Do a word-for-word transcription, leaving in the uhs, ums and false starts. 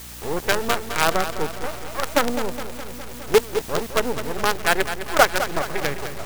होटलमा आवासको वरिपरि निर्माण कार्य पूरा गतिमा भइरहेको छ।